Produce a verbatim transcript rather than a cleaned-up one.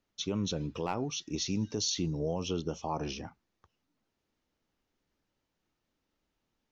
decoracions en claus i cintes sinuoses de forja.